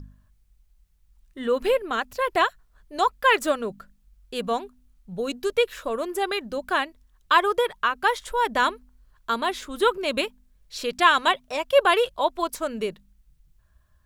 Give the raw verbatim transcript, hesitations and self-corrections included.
লোভের মাত্রাটা ন্যক্কারজনক এবং বৈদ্যুতিক সরঞ্জামের দোকান আর ওদের আকাশছোঁয়া দাম আমার সুযোগ নেবে সেটা আমার একেবারেই অপছন্দের।